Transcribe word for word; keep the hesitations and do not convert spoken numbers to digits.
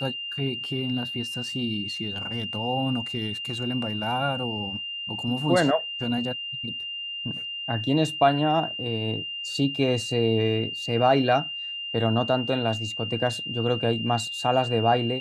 sea, que, que en las fiestas si, si es reggaetón o que, que suelen bailar o, o cómo Bueno, funciona allá. aquí en España eh, sí que se, se baila, pero no tanto en las discotecas. Yo creo que hay más salas de baile